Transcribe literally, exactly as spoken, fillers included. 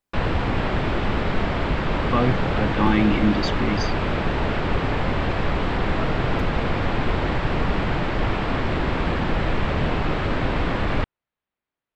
Both are dying industries.